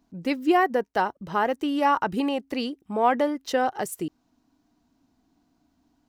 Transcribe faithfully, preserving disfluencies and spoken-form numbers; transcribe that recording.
दिव्या दत्ता भारतीया अभिनेत्री, मॉडल् च अस्ति।